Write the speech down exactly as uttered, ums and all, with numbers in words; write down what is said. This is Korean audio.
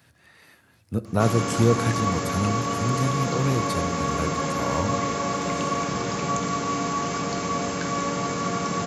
나도 기억하지 못하는 굉장히 오래전 옛날부터